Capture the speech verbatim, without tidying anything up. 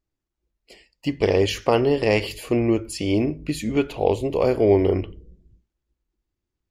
Die Preisspanne reicht von nur zehn bis über tausend Euronen.